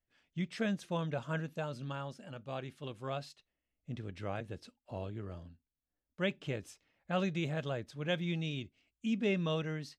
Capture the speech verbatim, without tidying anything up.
You transformed one hundred thousand miles and a body full of rust into a drive that's all your own. Brake kits, L E D headlights, whatever you need, eBay Motors